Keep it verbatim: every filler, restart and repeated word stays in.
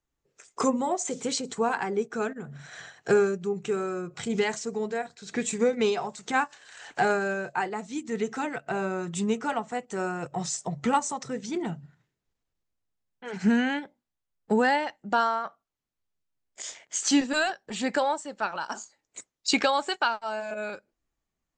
Comment c'était chez toi à l'école? Heu, donc heu, primaire, secondaire, tout ce que tu veux, mais en tout cas, heu, à la vie de l'école, heu, d'une école en fait, heu, en c en plein centre-ville? Mmh. Ouais, ben, si tu veux, je vais commencer par là. Je vais commencer par, heu,